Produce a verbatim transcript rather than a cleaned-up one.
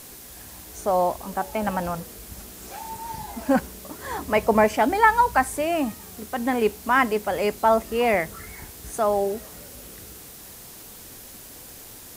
So, ang karte naman nun. May commercial. May langaw kasi. Lipad na lipad. Ipal-ipal here. So,